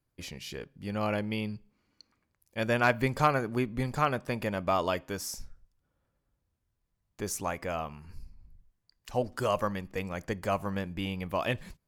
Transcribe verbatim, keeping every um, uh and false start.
relationship. You know what I mean? And then I've been kind of, we've been kind of thinking about like this, this like um whole government thing, like the government being involved. And